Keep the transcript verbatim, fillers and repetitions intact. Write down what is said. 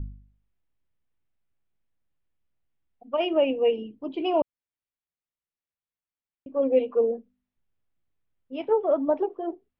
वही वही वही कुछ नहीं हो। बिल्कुल बिल्कुल। ये तो मतलब